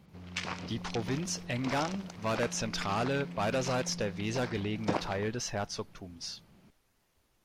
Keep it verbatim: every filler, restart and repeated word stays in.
Die Provinz Engadin war der zentrale, beiderseits der Weser gelegene Teil des Herzogtums.